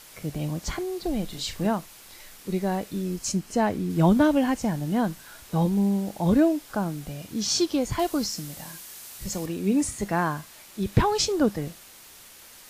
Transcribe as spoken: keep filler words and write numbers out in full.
그 내용을 참조해 주시고요. 우리가 이 진짜 이 연합을 하지 않으면 너무 어려운 가운데 이 시기에 살고 있습니다. 그래서 우리 윙스가 이 평신도들,